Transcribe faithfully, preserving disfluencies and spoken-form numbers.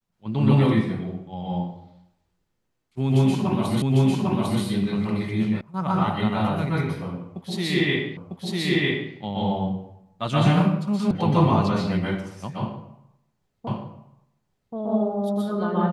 원동력이 되고 어, 좋은 추방을 좋은 추방을 줄 수 있는 그런 게 중에 하나가 아닌가 생각이 들어요. 혹시 혹시 어 나중에 창승 어떤 마음이 말씀드렸어요? 어, 저는 많이